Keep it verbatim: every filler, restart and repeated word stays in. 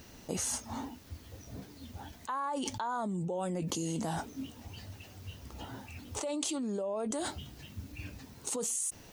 I am born again. Thank you, Lord, for